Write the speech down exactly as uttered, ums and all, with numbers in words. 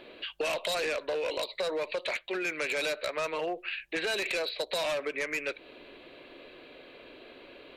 وأعطائه الضوء الأخضر وفتح كل المجالات أمامه. لذلك استطاع بنيامين